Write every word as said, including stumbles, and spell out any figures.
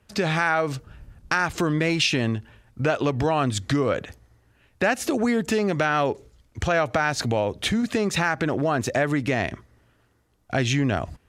to have affirmation that LeBron's good. That's the weird thing about playoff basketball. Two things happen at once every game, as you know.